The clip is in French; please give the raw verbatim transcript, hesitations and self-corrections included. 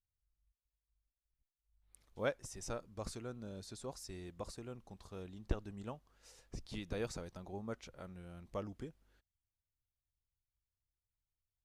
Ouais, c'est ça. Barcelone euh, ce soir, c'est Barcelone contre euh, l'Inter de Milan. Ce qui est d'ailleurs, ça va être un gros match à ne, à ne pas louper.